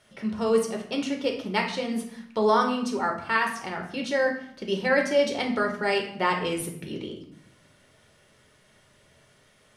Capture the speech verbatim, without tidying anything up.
composed of intricate connections belonging to our past and our future, to the heritage and birthright that is beauty.